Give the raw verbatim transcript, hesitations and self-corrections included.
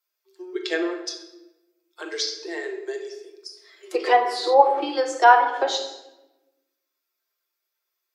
We cannot understand many things. Wir können so vieles gar nicht verstehen.